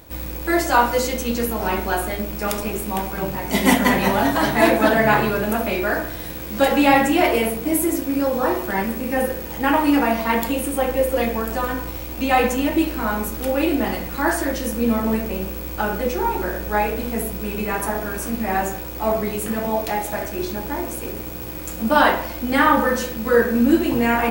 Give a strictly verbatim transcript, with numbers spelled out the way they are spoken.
First off, this should teach us a life lesson. Don't take small frill packages from anyone, okay? Whether or not you owe them a favor. But the idea is, this is real life, friends, because not only have I had cases like this that I've worked on, the idea becomes, well, wait a minute, car searches, we normally think of the driver, right? Because maybe that's our person who has a reasonable expectation of privacy. But now we're, we're moving that